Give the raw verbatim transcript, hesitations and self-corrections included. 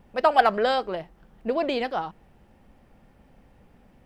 ไม่ต้องมาลำเลิกเลยนึกว่าดีนักเหรอ